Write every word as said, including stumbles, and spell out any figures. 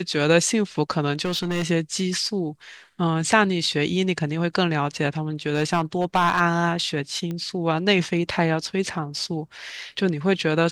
觉得幸福可能就是那些激素，嗯，像你学医，你肯定会更了解。他们觉得像多巴胺啊、血清素啊、内啡肽啊、催产素，就你会觉得